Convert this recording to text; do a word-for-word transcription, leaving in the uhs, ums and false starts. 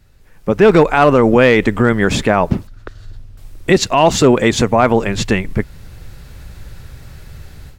but they'll go out of their way to groom your scalp. It's also a survival instinct.